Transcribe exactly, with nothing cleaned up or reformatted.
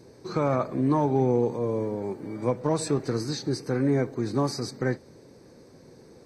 Много въпроси от различни страни, ако износа спре.